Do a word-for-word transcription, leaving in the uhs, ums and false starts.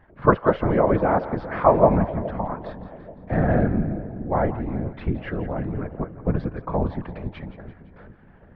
First question we always ask is, how long have you taught? And why do you teach, or why do you like, what, what is it that calls you to teaching?